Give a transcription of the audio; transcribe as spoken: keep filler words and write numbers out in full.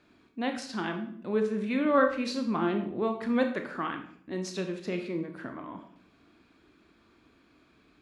Next time, with a view to our peace of mind, we'll commit the crime instead of taking the criminal.